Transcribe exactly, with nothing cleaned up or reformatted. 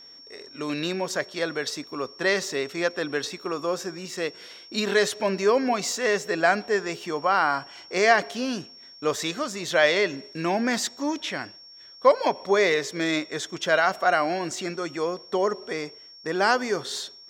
lo unimos aquí al versículo trece. Fíjate, el versículo doce dice: y respondió Moisés delante de Jehová: he aquí, los hijos de Israel no me escuchan. ¿Cómo pues me escuchará Faraón, siendo yo torpe de labios?